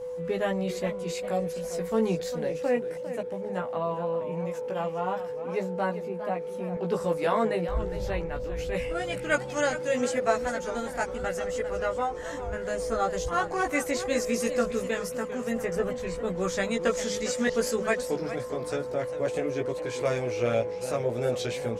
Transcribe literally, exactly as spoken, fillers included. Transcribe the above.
Bieda niż jakiś koncert symfoniczny. Człowiek zapomina o innych sprawach, jest bardziej taki uduchowiony, lżej na duszy. Były niektóre utwory, którymi się bacha, na przykład ostatni bardzo mi się podobał, będę sonatę. No akurat jesteśmy z wizytą tu w Białymstoku, więc jak zobaczyliśmy ogłoszenie, to przyszliśmy posłuchać. Po różnych koncertach właśnie ludzie podkreślają, że samo wnętrze świąt